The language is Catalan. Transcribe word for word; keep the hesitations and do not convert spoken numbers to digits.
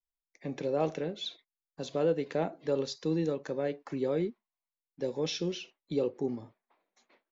Entre d'altres, es va dedicar de l'estudi del cavall crioll, de gossos i el puma.